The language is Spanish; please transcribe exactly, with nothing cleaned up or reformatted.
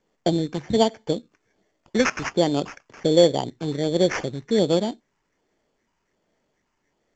En el tercer acto, los cristianos celebran el regreso de Teodora